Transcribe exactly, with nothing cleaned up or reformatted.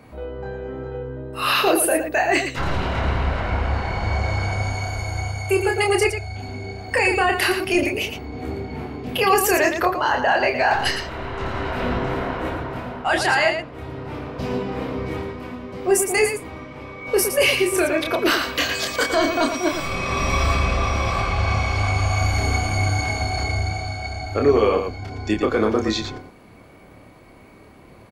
हो सकता है। दीपक ने मुझे कई बार धमकी दी कि वो सूरज को मार डालेगा और शायद उसने उसने ही सूरज को मार डाला। अनु, दीपक का नंबर दीजिए।